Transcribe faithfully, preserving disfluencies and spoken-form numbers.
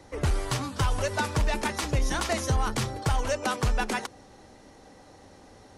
Baule ba mou be akati me jan bejan wa. Baule ba mou be akati